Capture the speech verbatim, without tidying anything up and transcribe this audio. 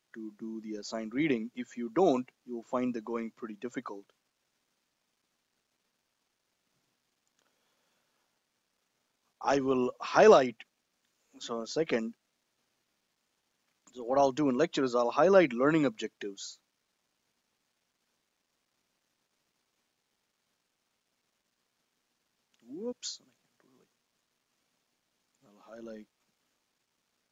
to do the assigned reading. If you don't, you'll find the going pretty difficult. I will highlight, so a second, so what I'll do in lecture is I'll highlight learning objectives. Whoops, I'll highlight